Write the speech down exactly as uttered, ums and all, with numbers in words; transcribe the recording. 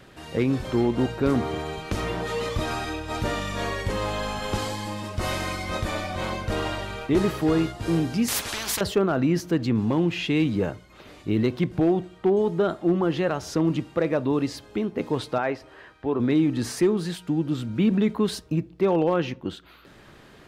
em todo o campo. Ele foi um dispensacionalista de mão cheia. Ele equipou toda uma geração de pregadores pentecostais por meio de seus estudos bíblicos e teológicos,